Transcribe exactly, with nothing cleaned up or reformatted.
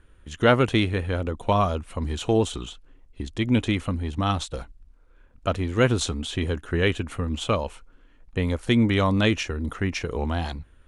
His gravity he had acquired from his horses, his dignity from his master, but his reticence he had created for himself, being a thing beyond nature in creature or man.